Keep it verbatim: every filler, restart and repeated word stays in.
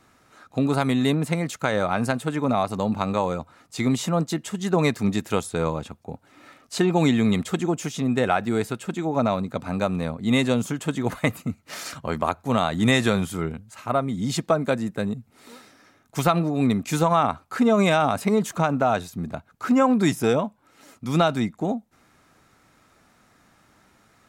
공구삼일 님 생일 축하해요. 안산 초지고 나와서 너무 반가워요. 지금 신혼집 초지동에 둥지 틀었어요 하셨고. 칠공일육 님 초지고 출신인데 라디오에서 초지고가 나오니까 반갑네요. 인해전술 초지고 파이팅. 어이 맞구나. 인해전술. 사람이 이십 반까지 있다니. 구삼구공 님 규성아 큰형이야 생일 축하한다 하셨습니다. 큰형도 있어요? 누나도 있고?